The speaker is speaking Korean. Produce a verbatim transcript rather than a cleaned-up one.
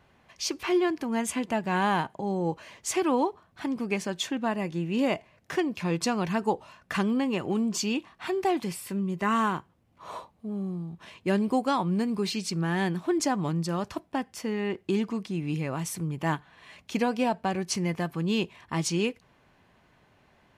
십팔 년 동안 살다가 오, 새로 한국에서 출발하기 위해 큰 결정을 하고 강릉에 온 지 한 달 됐습니다. 오, 연고가 없는 곳이지만 혼자 먼저 텃밭을 일구기 위해 왔습니다. 기러기 아빠로 지내다 보니 아직